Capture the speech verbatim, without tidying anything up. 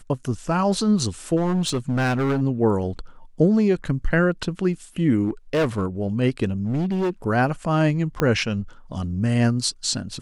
Of the thousands of forms of matter in the world, only a comparatively few ever will make an immediate gratifying impression on man's sense of